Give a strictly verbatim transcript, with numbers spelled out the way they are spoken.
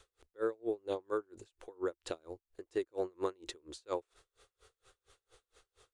Beryl will now murder this poor reptile and take all the money to himself.